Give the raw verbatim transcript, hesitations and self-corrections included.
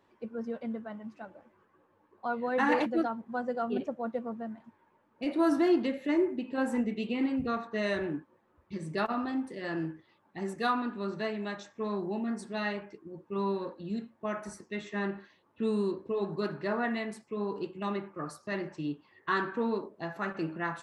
it was your independent struggle? Or were uh, they, the, was, was the government yeah. supportive of women? It was very different because in the beginning of the um, his government, um, his government was very much pro women's right, pro youth participation, pro pro good governance, pro economic prosperity, and pro uh, fighting corruption.